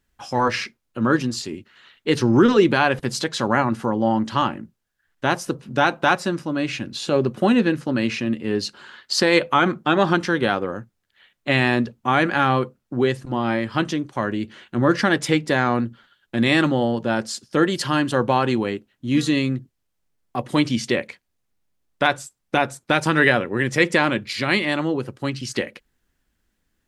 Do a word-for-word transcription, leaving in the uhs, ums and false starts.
harsh emergency. It's really bad if it sticks around for a long time. That's the that that's inflammation. So the point of inflammation is, say I'm I'm a hunter-gatherer and I'm out with my hunting party and we're trying to take down an animal that's thirty times our body weight using a pointy stick. That's that's that's hunter-gatherer. We're going to take down a giant animal with a pointy stick.